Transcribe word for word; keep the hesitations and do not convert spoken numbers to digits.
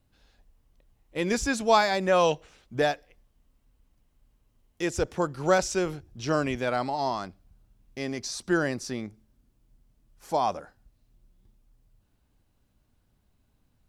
And this is why I know that it's a progressive journey that I'm on in experiencing Father.